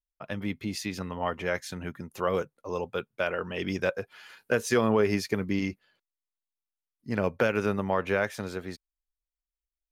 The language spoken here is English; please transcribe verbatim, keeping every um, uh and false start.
M V P season Lamar Jackson who can throw it a little bit better. Maybe that that's the only way he's going to be, you know, better than Lamar Jackson is if he's